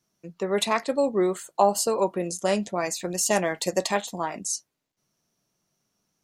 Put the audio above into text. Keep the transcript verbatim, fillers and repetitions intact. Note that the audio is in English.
The retractable roof also opens lengthwise from the center to the touchlines.